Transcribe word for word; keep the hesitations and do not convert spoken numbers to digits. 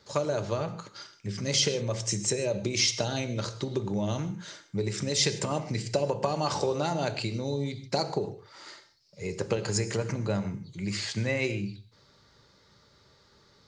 הפכה לאבק לפני שמפציצי הבי שתיים נחתו בגואם, ולפני שטראמפ נפטר בפעם האחרונה מהכינוי טאקו. את הפרק הזה הקלטנו גם לפני